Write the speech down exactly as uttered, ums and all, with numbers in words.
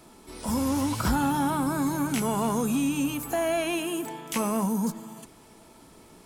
Oh, come, all ye faithful,